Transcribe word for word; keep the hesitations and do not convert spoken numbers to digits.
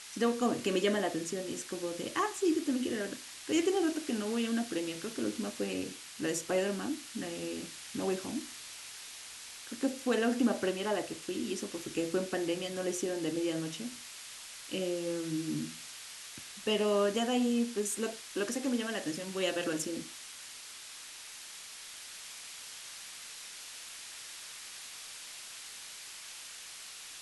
sino como que me llama la atención y es como de, ah, sí, yo también quiero verla. Pero ya tiene rato que no voy a una premiere, creo que la última fue la de Spider-Man, la de No Way Home. Creo que fue la última premiere a la que fui, y eso porque fue en pandemia, no la hicieron de medianoche. Eh, pero ya de ahí, pues lo, lo que sea que me llama la atención, voy a verlo al cine.